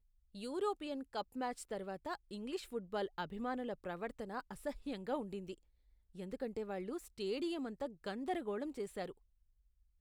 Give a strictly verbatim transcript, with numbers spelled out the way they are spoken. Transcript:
European cup match తర్వాత English football అభిమానుల ప్రవర్తన అసహ్యంగా ఉండింది, ఎందుకంటే వాళ్ళు స్టేడియం అంతా గందరగోళం చేశారు.